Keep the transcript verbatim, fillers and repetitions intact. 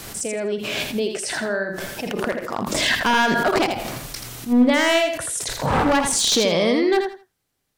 necessarily makes her hypocritical. Um, okay. Next question.